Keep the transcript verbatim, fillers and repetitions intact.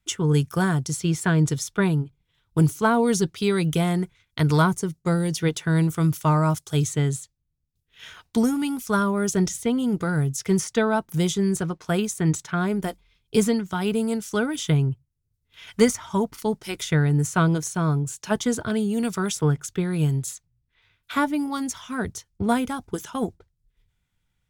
actually glad to see signs of spring, when flowers appear again and lots of birds return from far-off places. Blooming flowers and singing birds can stir up visions of a place and time that is inviting and flourishing. This hopeful picture in the Song of Songs touches on a universal experience, having one's heart light up with hope.